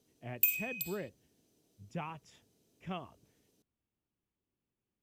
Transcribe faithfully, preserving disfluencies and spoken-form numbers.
at ted britt dot com.